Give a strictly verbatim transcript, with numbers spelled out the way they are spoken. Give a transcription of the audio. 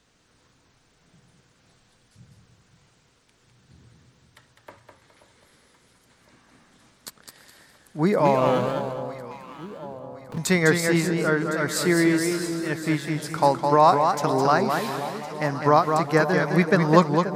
We are continuing our, season, our, our series in Ephesians called Brought to Life and Brought Together. We've been looking